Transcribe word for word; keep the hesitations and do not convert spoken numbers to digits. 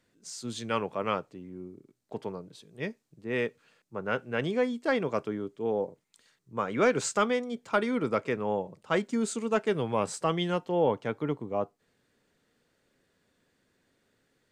数字なのかなっていうことなんですよね。で、まあ、な何が言いたいのかというと、まあ、いわゆるスタメンに足りうるだけの耐久するだけのまあスタミナと脚力があって